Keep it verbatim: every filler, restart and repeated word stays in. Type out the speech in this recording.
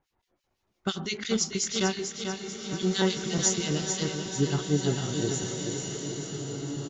Par décret spécial, Mina est placée à la tête de l'armée de la Rose.